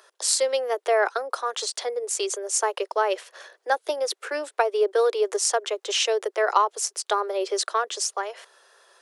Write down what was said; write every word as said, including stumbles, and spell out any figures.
Assuming that there are unconscious tendencies in the psychic life, nothing is proved by the ability of the subject to show that their opposites dominate his conscious life.